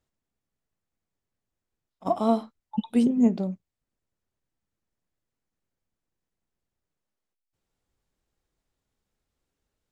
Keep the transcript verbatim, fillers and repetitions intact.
Aa, onu bilmiyordum.